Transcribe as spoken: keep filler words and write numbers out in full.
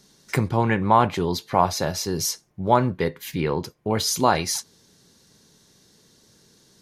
Component modules processes one bit field or slice.